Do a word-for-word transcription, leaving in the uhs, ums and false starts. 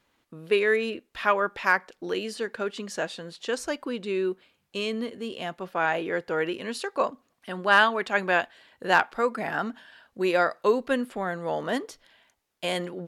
very power-packed laser coaching sessions, just like we do in the Amplify Your Authority Inner Circle. And while we're talking about that program, we are open for enrollment. And